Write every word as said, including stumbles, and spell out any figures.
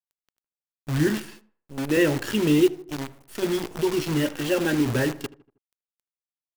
Wulf naît en Crimée, une famille d'origine germano-balte.